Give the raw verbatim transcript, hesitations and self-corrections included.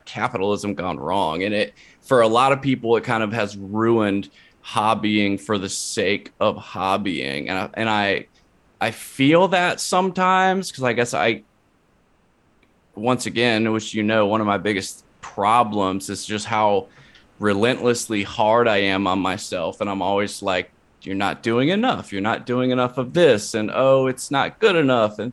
capitalism gone wrong. And it, for a lot of people, it kind of has ruined hobbying for the sake of hobbying. And I, and I, I feel that sometimes, because I guess I, once again, which, you know, one of my biggest problems is just how relentlessly hard I am on myself. And I'm always like, you're not doing enough. You're not doing enough of this. And, oh, it's not good enough. And